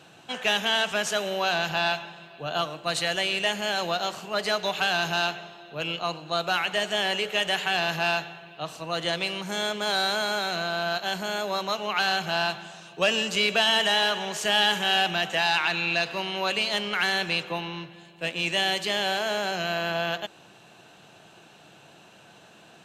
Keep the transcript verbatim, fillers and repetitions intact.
فسواها وأغطش ليلها وأخرج ضحاها والأرض بعد ذلك دحاها أخرج منها ماءها ومرعاها والجبال أرساها متاعا لكم ولأنعامكم فإذا جاء